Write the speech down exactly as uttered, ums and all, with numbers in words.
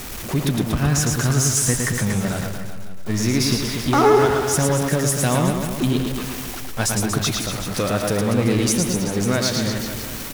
които до правя се оказа съседка към Ивана. Разбираш ли? И само така да става и аз не го качих това. А той има негалистната, нали знаеш ли?